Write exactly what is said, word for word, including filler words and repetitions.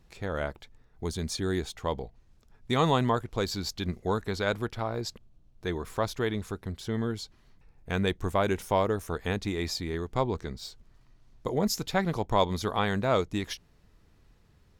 CARE Act, was in serious trouble. The online marketplaces didn't work as advertised, they were frustrating for consumers, and they provided fodder for anti-A C A Republicans. But once the technical problems are ironed out, the ex-